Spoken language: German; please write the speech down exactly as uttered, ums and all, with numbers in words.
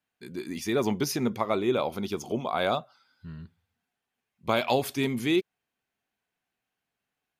ich sehe da so ein bisschen eine Parallele, auch wenn ich jetzt rumeier, hm. bei Auf dem Weg